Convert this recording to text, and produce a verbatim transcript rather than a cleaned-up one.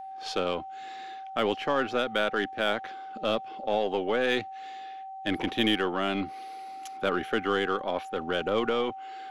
So I will charge that battery pack up all the way and continue to run that refrigerator off the Red Odo